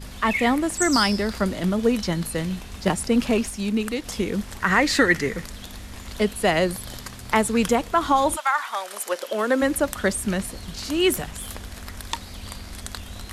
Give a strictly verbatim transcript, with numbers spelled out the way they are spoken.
I found this reminder from Emily Jensen, just in case you need it too. I sure do. It says, as we deck the halls of our homes with ornaments of Christmas, Jesus